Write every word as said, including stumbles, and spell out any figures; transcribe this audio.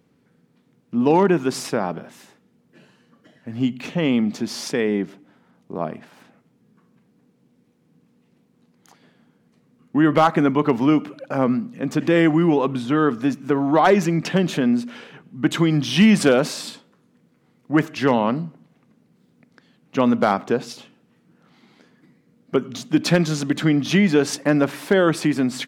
Lord of the Sabbath, and he came to save life. We are back in the book of Luke, um, and today we will observe the, the rising tensions between Jesus with John, John the Baptist, but the tensions between Jesus and the Pharisees and